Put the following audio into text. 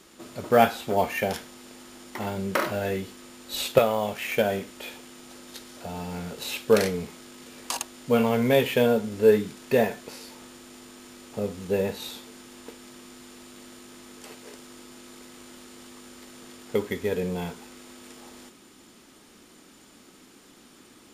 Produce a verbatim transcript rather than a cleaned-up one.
a brass washer and a star-shaped uh, spring. When I measure the depth of this, hope you're getting that.